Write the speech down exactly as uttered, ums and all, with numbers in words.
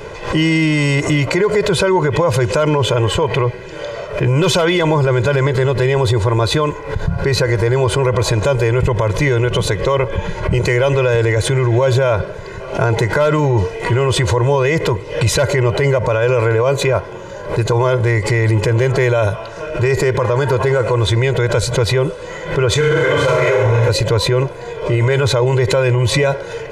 Y, y creo que esto es algo que puede afectarnos a nosotros. No sabíamos, lamentablemente no teníamos información, pese a que tenemos un representante de nuestro partido, de nuestro sector, integrando la delegación uruguaya ante CARU, que no nos informó de esto, quizás que no tenga para él la relevancia de tomar, de que el intendente de, la, de este departamento tenga conocimiento de esta situación, pero cierto que no sabíamos de esta situación, y menos aún de esta denuncia